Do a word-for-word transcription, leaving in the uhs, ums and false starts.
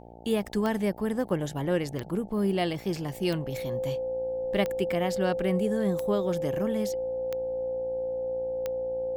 y actuar de acuerdo con los valores del grupo y la legislación vigente. Practicarás lo aprendido en juegos de roles